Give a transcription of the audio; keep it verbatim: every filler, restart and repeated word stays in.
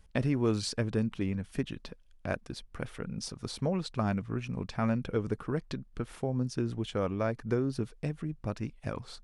Eddie was evidently in a fidget at this preference of the smallest line of original talent over the corrected performances which are like those of everybody else.